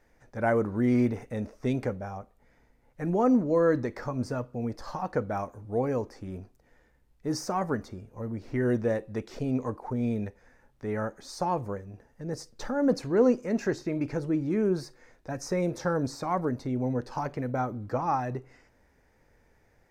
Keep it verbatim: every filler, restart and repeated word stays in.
that I would read and think about. And one word that comes up when we talk about royalty is sovereignty, or we hear that the king or queen, they are sovereign. And this term, it's really interesting because we use that same term sovereignty when we're talking about God.